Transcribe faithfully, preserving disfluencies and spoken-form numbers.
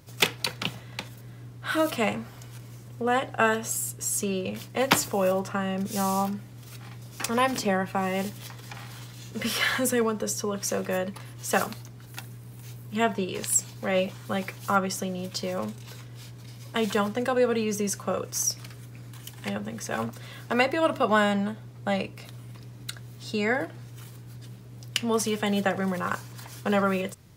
Okay, let us see. It's foil time, y'all, and I'm terrified because I want this to look so good. So you have these, right? Like, obviously need to. I don't think I'll be able to use these quotes. I don't think so. I might be able to put one like here. We'll see if I need that room or not whenever we get to